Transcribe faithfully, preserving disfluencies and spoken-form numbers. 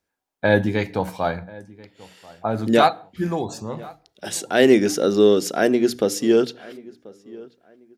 Äh, direkt auf frei. Also, Ja. grad viel los, ne? Es ist einiges, also ist einiges passiert.